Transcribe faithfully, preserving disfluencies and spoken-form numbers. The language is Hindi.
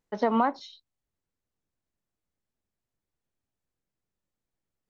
चम्मच।